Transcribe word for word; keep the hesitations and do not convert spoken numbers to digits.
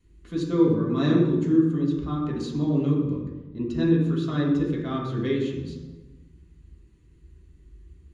Breakfast over, my uncle drew from his pocket a small notebook intended for scientific observations.